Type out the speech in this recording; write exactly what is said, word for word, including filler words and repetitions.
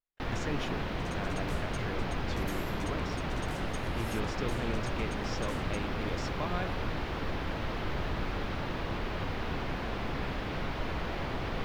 essential uh, manufacturing to the U S. If you're still planning to get yourself a P S five,